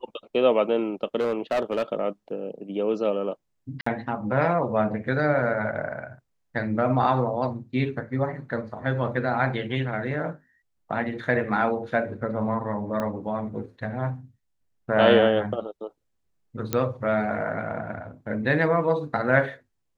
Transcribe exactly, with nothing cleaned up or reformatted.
كده، وبعدين تقريبا مش عارف في الآخر قعد يتجوزها ولا لأ. كان حبها وبعد كده كان بقى معاه مواضيع كتير، ففي واحد كان صاحبها كده قعد يغير عليها وقعد يتخانق معاه وخد كذا مرة وضربوا بعض وبتاع. ف أيوه أيوه فاهم. بالظبط ف... فالدنيا بقى باظت على الآخر.